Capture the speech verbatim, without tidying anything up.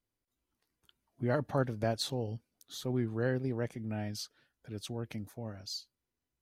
We are part of that soul, so we rarely recognize that it's working for us.